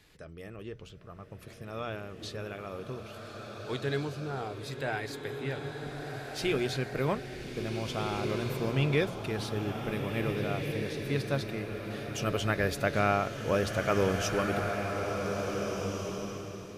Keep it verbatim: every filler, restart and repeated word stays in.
También, oye, pues el programa confeccionado sea del agrado de todos. Hoy tenemos una visita especial. Sí, hoy es el pregón. Tenemos a Lorenzo Domínguez, que es el pregonero de las ferias y fiestas, que es una persona que destaca o ha destacado en su ámbito.